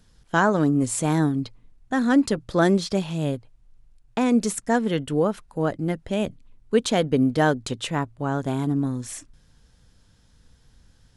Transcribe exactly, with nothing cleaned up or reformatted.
Following the sound, the hunter plunged ahead and discovered a dwarf caught in a pit, which had been dug to trap wild animals.